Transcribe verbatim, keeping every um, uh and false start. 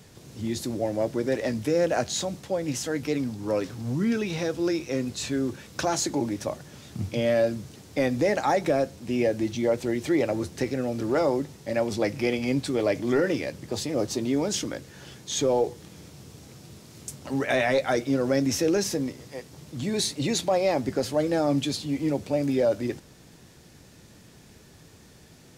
He used to warm up with it, and then at some point he started getting really, really heavily into classical guitar. Mm-hmm. and and then I got the uh, the G R thirty-three, and I was taking it on the road, and I was like getting into it, like learning it, because you know it's a new instrument. So I, I you know Randy said, listen, use use my amp, because right now I'm just you, you know playing the uh, the